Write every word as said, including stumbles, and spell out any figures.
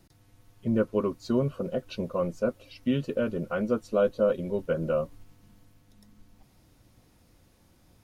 In der Produktion von Action Concept spielte er den Einsatzleiter Ingo Bender.